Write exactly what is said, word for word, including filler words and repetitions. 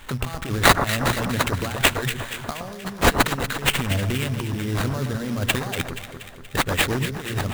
The popular science, like Mister Blackford, are all insisting that Christianity and Judaism are very much alike, especially Judaism.